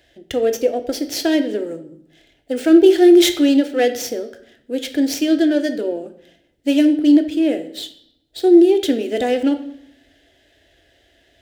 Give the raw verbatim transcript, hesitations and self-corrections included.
and towards the opposite side of the room, and from behind a screen of red silk, which concealed another door, the young queen appears, so near to me that I have not